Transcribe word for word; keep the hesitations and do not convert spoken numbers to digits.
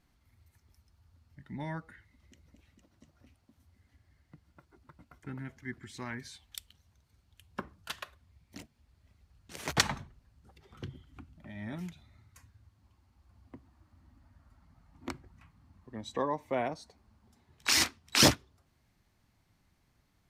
Make a mark. Doesn't have to be precise. And we're going to start off fast.